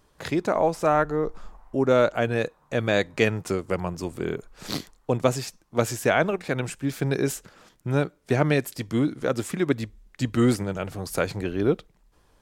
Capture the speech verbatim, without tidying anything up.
konkrete Aussage oder eine emergente, wenn man so will. Und was ich, was ich sehr eindrücklich an dem Spiel finde, ist, ne, wir haben ja jetzt die Bö- also viel über die, die Bösen in Anführungszeichen geredet.